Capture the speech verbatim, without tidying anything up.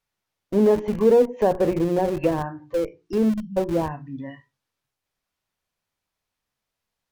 una sicurezza per il navigante ineguagliabile.